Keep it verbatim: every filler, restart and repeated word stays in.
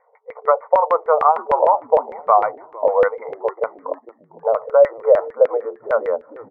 Express followers to us on Spotify or wherever you get your podcasts from. Now, today's guest, let me just tell you,